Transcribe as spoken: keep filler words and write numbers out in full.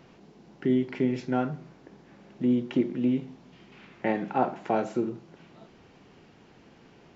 P Krishnan Lee Kip Lee and Art Fazil